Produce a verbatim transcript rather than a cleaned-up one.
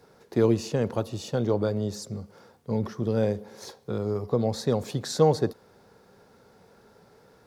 théoricien et praticien de l'urbanisme. Donc je voudrais euh, commencer en fixant cette